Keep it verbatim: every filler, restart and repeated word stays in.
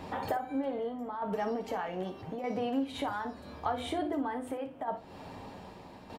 तप में लीन माँ ब्रह्मचारिणी। यह देवी शांत और शुद्ध मन से तप